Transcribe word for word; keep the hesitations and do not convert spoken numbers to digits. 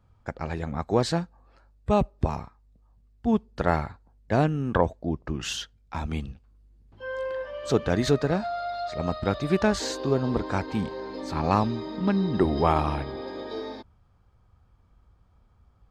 Kat Allah yang Maha Kuasa, Bapa, Putra, dan Roh Kudus. Amin. Saudari-saudara, selamat beraktivitas. Tuhan memberkati. Salam mendoan.